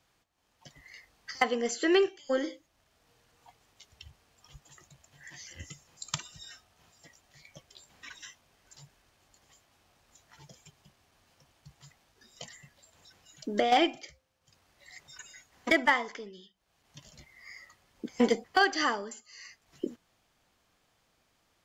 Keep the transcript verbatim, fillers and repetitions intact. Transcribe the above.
having a swimming pool, bed, and a balcony. Then the third house